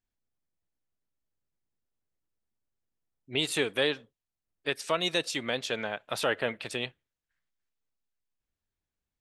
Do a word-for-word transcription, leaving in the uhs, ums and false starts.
Me too. They, it's funny that you mentioned that. Oh, sorry, can continue.